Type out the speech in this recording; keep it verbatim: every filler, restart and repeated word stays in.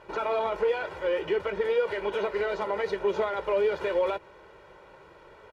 Fría, eh, yo he percibido que muchos aficionados de San Mamés incluso han aplaudido este golazo.